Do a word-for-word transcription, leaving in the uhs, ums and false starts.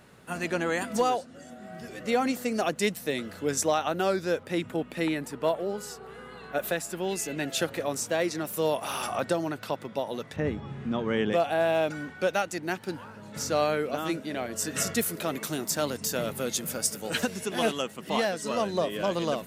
How are they going to react to Well, th the only thing that I did think was, like, I know that people pee into bottles at festivals and then chuck it on stage, and I thought, oh, I don't want to cop a bottle of pee. Not really. But um, but that didn't happen. So no. I think, you know, it's, it's a different kind of clientele at uh, Virgin Festival. There's a lot of love for Five. Yeah, there's well, a lot of love, the, uh, lot of love.